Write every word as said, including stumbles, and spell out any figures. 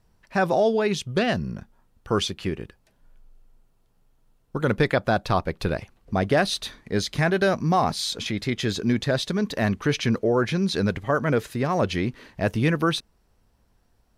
have always been persecuted? We're going to pick up that topic today. My guest is Candida Moss. She teaches New Testament and Christian origins in the Department of Theology at the University